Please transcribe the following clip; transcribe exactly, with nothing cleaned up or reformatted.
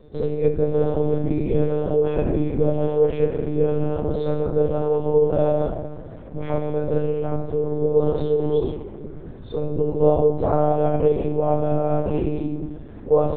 سيدنا ونبينا وحبيبنا وشفيعنا وسندنا ومولانا محمد عبده ورسوله صلى الله تعالى عليه وعلى آله